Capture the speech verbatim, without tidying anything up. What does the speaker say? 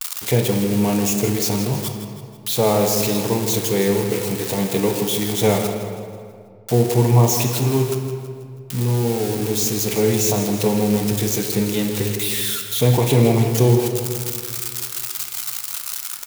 que haya un humano supervisando. O sea, es que el ron se puede volver completamente loco, sí. O sea, por, por más que tú lo, lo, lo estés revisando en todo momento, que estés pendiente, o sea, en cualquier momento